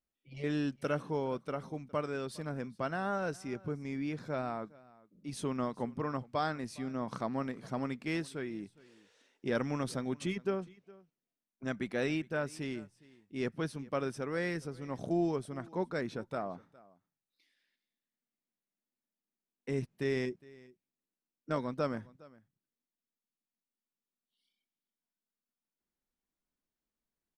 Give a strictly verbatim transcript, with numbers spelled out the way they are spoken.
Y él trajo, trajo un par de docenas de empanadas y después mi vieja hizo uno, compró unos panes y unos jamón, jamón y queso y, y armó unos sanguchitos, una picadita, sí. Y después un par de cervezas, unos jugos, unas cocas y ya estaba. Este, no, contame.